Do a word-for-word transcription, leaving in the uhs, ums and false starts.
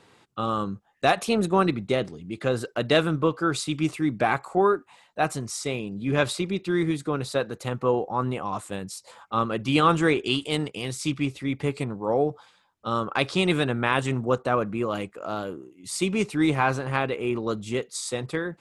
Um, that team's going to be deadly because a Devin Booker, C P three backcourt, that's insane. You have C P three who's going to set the tempo on the offense. Um, a DeAndre Ayton and C P three pick and roll. Um, I can't even imagine what that would be like. Uh, C P three hasn't had a legit center